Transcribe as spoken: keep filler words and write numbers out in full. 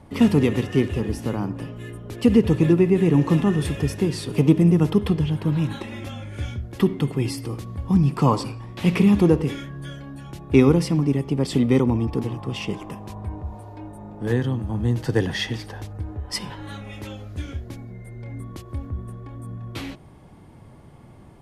Peccato di avvertirti al ristorante. Ti ho detto che dovevi avere un controllo su te stesso, che dipendeva tutto dalla tua mente. Tutto questo, ogni cosa, è creato da te. E ora siamo diretti verso il vero momento della tua scelta. Vero momento della scelta? Sì.